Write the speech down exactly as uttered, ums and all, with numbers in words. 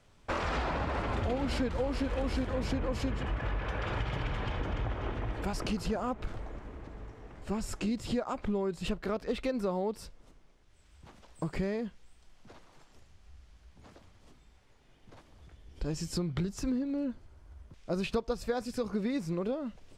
Oh shit, oh shit, oh shit, oh shit, oh shit. Was geht hier ab? Was geht hier ab, Leute? Ich habe gerade echt Gänsehaut. Okay. Da ist jetzt so ein Blitz im Himmel. Also ich glaube, das wäre es jetzt auch gewesen, oder?